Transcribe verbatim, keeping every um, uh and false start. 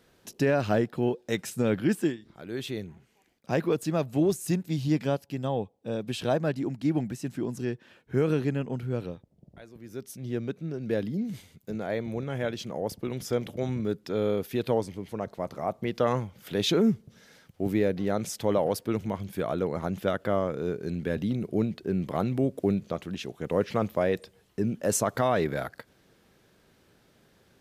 Der Heiko Exner. Grüß dich. Hallöchen. Heiko, erzähl mal, wo sind wir hier gerade genau? Äh, beschreib mal die Umgebung ein bisschen für unsere Hörerinnen und Hörer. Also wir sitzen hier mitten in Berlin in einem wunderherrlichen Ausbildungszentrum mit äh, viertausendfünfhundert Quadratmeter Fläche, wo wir die ganz tolle Ausbildung machen für alle Handwerker äh, in Berlin und in Brandenburg und natürlich auch deutschlandweit im S A K-Werk.